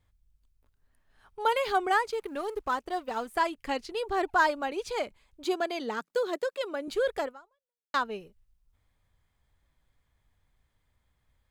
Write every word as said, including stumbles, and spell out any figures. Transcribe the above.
મને હમણાં જ એક નોંધપાત્ર વ્યવસાયિક ખર્ચની ભરપાઈ મળી છે, જે મને લાગતું હતું કે મંજૂર કરવામાં નહીં આવે.